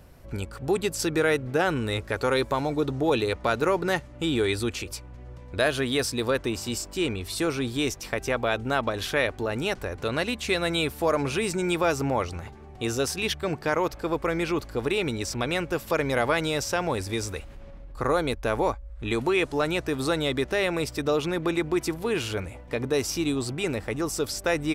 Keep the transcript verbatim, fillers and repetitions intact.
Ник будет собирать данные, которые помогут более подробно ее изучить. Даже если в этой системе все же есть хотя бы одна большая планета, то наличие на ней форм жизни невозможно из-за слишком короткого промежутка времени с момента формирования самой звезды. Кроме того, любые планеты в зоне обитаемости должны были быть выжжены, когда Сириус Би находился в стадии